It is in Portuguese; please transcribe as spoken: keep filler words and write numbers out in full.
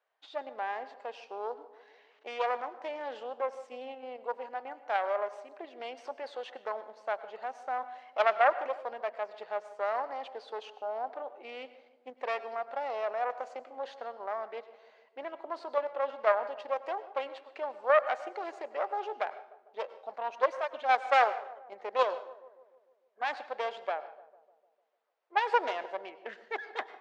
de animais, de cachorro, e ela não tem ajuda assim governamental, ela simplesmente são pessoas que dão um saco de ração, ela dá o telefone da casa de ração, né, as pessoas compram e entregam lá para ela, ela está sempre mostrando lá uma vez, menina, como eu sou doida para ajudar, ontem eu tirei até um print, porque eu vou, assim que eu receber, eu vou ajudar, de, comprar uns dois sacos de ração, entendeu? Mas para poder ajudar, mais ou menos, amiga.